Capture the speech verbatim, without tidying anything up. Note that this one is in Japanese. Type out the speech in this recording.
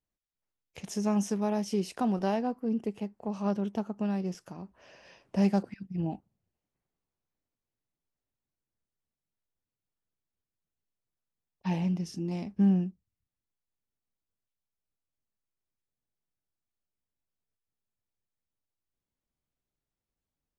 決断素晴らしい。しかも大学院って結構ハードル高くないですか？大学よりも。大変ですね。うん。